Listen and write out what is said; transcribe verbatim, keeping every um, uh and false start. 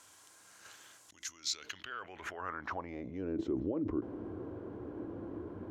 which was uh, comparable to four hundred twenty-eight units of one per